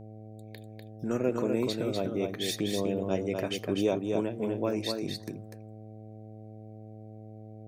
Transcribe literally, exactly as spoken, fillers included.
No reconeix el gallec, sinó el gallec asturià, una llengua distinta.